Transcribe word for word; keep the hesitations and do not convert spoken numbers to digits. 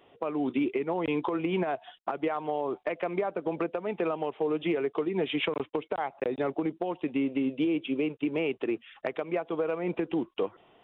paludi e noi in collina abbiamo è cambiata completamente la morfologia, le colline si sono spostate in alcuni posti di, di dieci venti metri, è cambiato veramente tutto.